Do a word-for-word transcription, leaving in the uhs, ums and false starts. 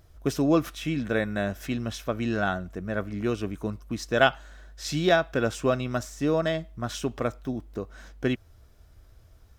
Questo Wolf Children, film sfavillante, meraviglioso, vi conquisterà sia per la sua animazione, ma soprattutto per i